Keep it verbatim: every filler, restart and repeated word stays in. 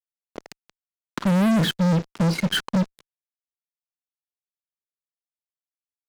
Поможешь мне поддержку?